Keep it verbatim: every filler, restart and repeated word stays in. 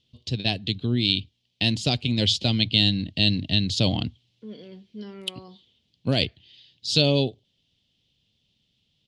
to that degree and sucking their stomach in and, and so on. Mm-mm, not at all. Right. So